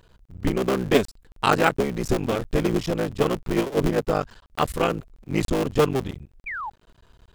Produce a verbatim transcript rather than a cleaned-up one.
বিনোদন ডেস্ক, আজ আটই ডিসেম্বর টেলিভিশনের জনপ্রিয় অভিনেতা আফরান নিসোর জন্মদিন।